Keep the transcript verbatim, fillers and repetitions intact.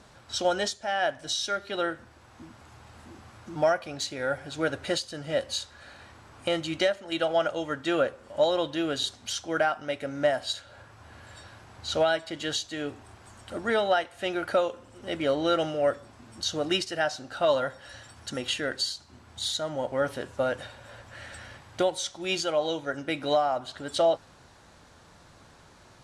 So on this pad, the circular markings here is where the piston hits. And you definitely don't want to overdo it. All it'll do is squirt out and make a mess. So I like to just do a real light finger coat, maybe a little more, so at least it has some color to make sure it's somewhat worth it. But don't squeeze it all over it in big globs, because it's all